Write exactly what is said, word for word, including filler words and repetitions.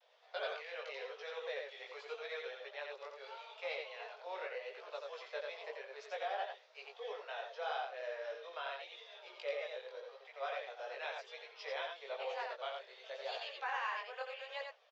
Allora, è vero che Ruggero Berti in questo periodo è impegnato proprio in Kenya a correre, è venuto appositamente per questa gara e torna già eh, domani in Kenya per continuare ad allenarsi, quindi c'è anche la voglia da parte degli italiani di imparare quello che lui ha